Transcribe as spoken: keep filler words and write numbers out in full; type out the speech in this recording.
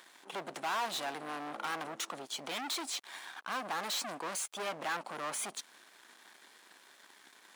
Klub dva želim vam Ana Vučković-Denčić, a današnji gost je Branko Rosić.